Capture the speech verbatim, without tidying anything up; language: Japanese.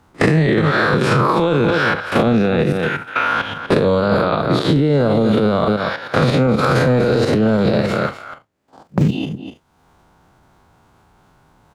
でもなんか綺麗な本当な足の重ね方してるなみたいな。